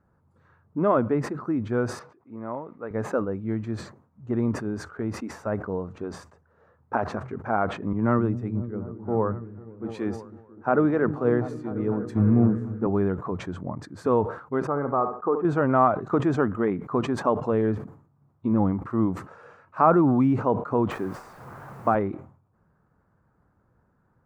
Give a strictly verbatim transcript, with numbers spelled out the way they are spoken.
No, it basically just, you know, like I said, like you're just getting into this crazy cycle of just patch after patch, and you're not really taking care of the core, which is how do we get our players to be able to move the way their coaches want to? So we're talking about coaches are not, coaches are great. Coaches help players, you know, improve. How do we help coaches by